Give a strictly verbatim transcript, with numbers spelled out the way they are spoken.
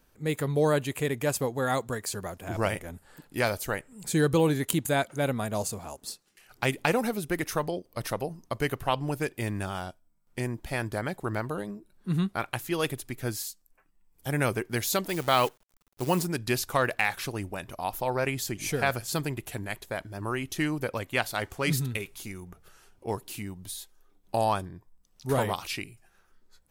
make a more educated guess about where outbreaks are about to happen right. again. Yeah, that's right. So your ability to keep that, that in mind also helps. I, I don't have as big a trouble, a trouble, a big a problem with it in uh, in pandemic, remembering. Mm-hmm. I feel like it's because, I don't know, there, there's something about the ones in the discard actually went off already, so you sure. have a, something to connect that memory to, that like, yes, I placed mm-hmm. a cube or cubes on Karachi. Right.